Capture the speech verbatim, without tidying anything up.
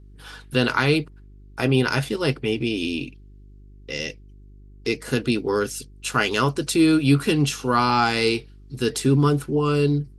then I I mean, I feel like maybe it it could be worth trying out the two. You can try the two month one